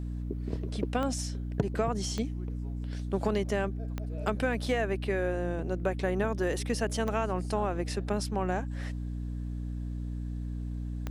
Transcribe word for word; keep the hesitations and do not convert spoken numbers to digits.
qui pince les cordes ici. Donc on était un, un peu inquiet avec euh, notre backliner de est-ce que ça tiendra dans le temps avec ce pincement là.